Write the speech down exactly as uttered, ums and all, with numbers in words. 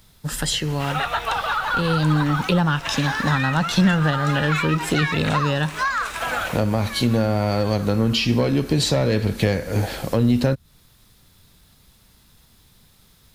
Uffa, ci vuole. E, e la macchina, no, la macchina beh, non era il polizia di primavera. La macchina, guarda, non ci voglio pensare perché ogni tanto